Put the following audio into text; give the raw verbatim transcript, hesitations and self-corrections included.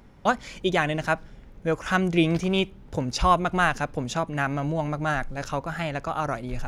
อ๋ออีกอย่างนึงนะครับ Welcome Drink ที่นี่ผมชอบมากๆครับผมชอบน้ำมะม่วงมากๆแล้วเขาก็ให้แล้วก็อร่อยดีครับ